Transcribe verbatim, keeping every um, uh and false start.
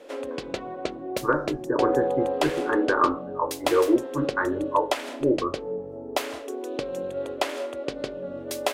Was ist der Unterschied zwischen einem Beamten auf Widerruf und einem auf Probe?